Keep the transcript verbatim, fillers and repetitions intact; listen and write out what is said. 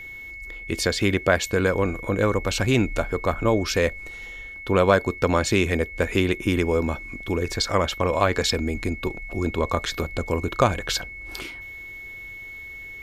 Itse asiassa hiilipäästöille on, on Euroopassa hinta, joka nousee, tulee vaikuttamaan siihen, että hiili, hiilivoima tulee itse asiassa alas paljon aikaisemminkin tu, kuin tuo kaksituhattakolmekymmentäkahdeksan.